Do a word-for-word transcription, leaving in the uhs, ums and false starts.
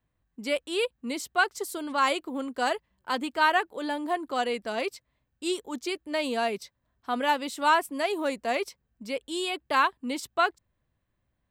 जे ई निष्पक्ष सुनवाइक हुनकर अधिकारक उल्लङ्घन करैत अछि, ई उचित नहि अछि, हमरा विश्वास नहि होइत अछि जे ई एकटा निष्पक्ष।